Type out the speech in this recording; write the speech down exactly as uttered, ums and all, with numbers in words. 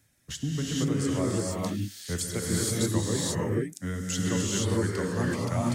Będziemy realizowali w strefie związkowej przy drodze deszczowej to